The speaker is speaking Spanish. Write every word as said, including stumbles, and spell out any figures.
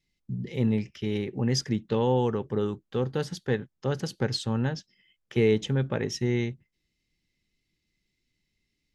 en el que un escritor o productor, todas estas, per- todas estas personas, que de hecho me parece